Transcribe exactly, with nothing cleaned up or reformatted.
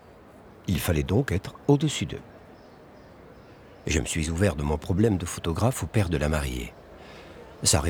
Il fallait donc être au-dessus d'eux. Je me suis ouvert de mon problème de photographe au père de la mariée. Sa réponse